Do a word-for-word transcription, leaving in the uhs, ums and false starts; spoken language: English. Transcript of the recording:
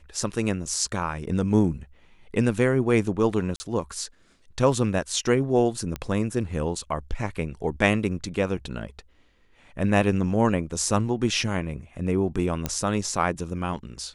something in the sky, in the moon, in the very way the wilderness looks, tells him that stray wolves in the plains and hills are packing or banding together tonight, and that in the morning the sun will be shining and they will be on the sunny sides of the mountains.